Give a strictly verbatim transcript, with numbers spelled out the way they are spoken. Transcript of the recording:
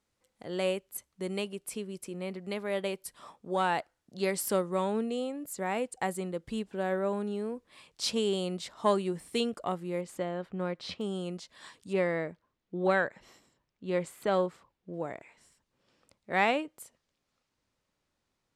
let the negativity, never let what your surroundings, right, as in the people around you, change how you think of yourself, nor change your worth, your self-worth, right?